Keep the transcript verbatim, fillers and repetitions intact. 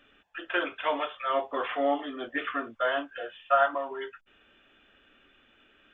Peter and Thomas now perform in a different band as Symarip.